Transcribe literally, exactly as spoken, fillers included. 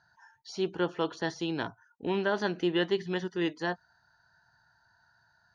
Ciprofloxacina, un dels antibiòtics més utilitzats.